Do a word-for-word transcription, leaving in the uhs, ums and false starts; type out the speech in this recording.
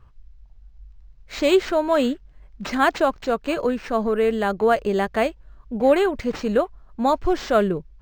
সেই সময়ই ঝাঁ চকচকে ওই শহরের লাগোয়া এলাকায় গড়ে উঠেছিল মফস্বলও।